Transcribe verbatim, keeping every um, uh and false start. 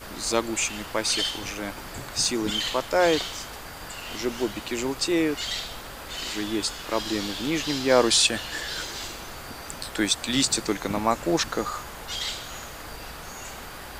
Загущенный посев уже силы не хватает, уже бобики желтеют, уже есть проблемы в нижнем ярусе, то есть листья только на макушках.